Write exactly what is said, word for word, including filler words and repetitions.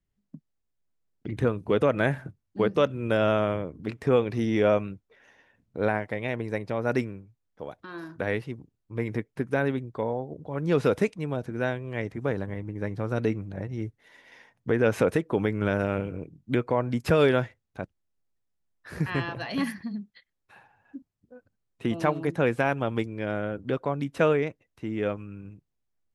Bình thường cuối tuần đấy, cuối Ừ. tuần ờ, bình thường thì ờm, là cái ngày mình dành cho gia đình cậu ạ. À. Đấy thì mình thực thực ra thì mình có cũng có nhiều sở thích, nhưng mà thực ra ngày thứ bảy là ngày mình dành cho gia đình. Đấy thì bây giờ sở thích của mình là đưa con đi chơi thôi, thật. À vậy à. Thì trong cái Ừ. thời gian mà mình ờ, đưa con đi chơi ấy thì ờm,